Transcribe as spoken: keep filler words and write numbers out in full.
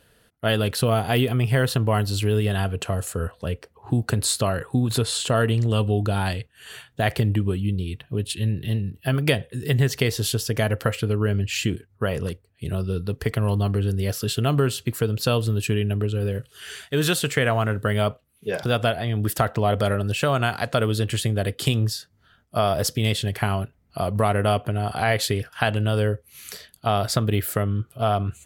right? Like, so I, I mean, Harrison Barnes is really an avatar for like who can start, who's a starting level guy that can do what you need, which in, in, I mean, again, in his case, it's just a guy to pressure the rim and shoot, right? Like, you know, the, the pick and roll numbers and the isolation numbers speak for themselves and the shooting numbers are there. It was just a trade I wanted to bring up. Yeah. I thought that, I mean, we've talked a lot about it on the show, and I, I thought it was interesting that a Kings uh, S B Nation account uh, brought it up. And uh, I actually had another, uh, somebody from, um,